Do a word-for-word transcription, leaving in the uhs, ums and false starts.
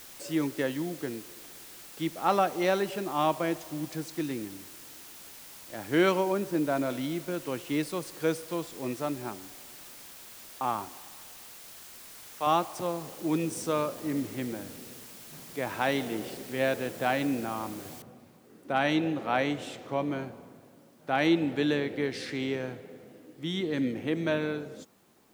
Erziehung der Jugend. Gib aller ehrlichen Arbeit gutes Gelingen. Erhöre uns in deiner Liebe durch Jesus Christus, unseren Herrn. Amen. Vater unser im Himmel, geheiligt werde dein Name. Dein Reich komme, dein Wille geschehe, wie im Himmel,